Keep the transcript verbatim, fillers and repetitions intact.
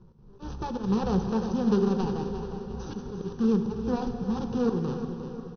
Esta llamada está siendo grabada. Si su cliente actual, marque uno.